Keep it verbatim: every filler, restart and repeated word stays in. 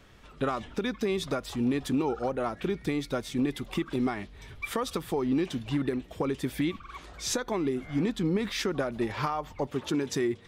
There are three things that you need to know, or there are three things that you need to keep in mind. First of all, you need to give them quality feed. Secondly, you need to make sure that they have opportunity